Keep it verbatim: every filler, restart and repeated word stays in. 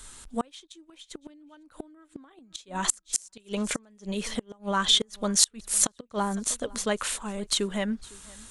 "Why should you wish to win one corner of mine?" she asked, stealing from underneath her long lashes one sweet subtle glance that was like fire to him.